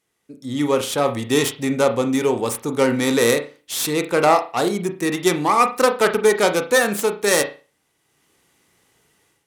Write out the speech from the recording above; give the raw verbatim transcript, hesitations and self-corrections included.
ಈ ವರ್ಷ ವಿದೇಶ್ದಿಂದ ಬಂದಿರೋ ವಸ್ತುಗಳ್ಮೇಲೆ ಶೇಕಡ ಐದ್ ತೆರಿಗೆ ಮಾತ್ರ ಕಟ್ಬೇಕಾಗತ್ತೆ ಅನ್ಸತ್ತೆ.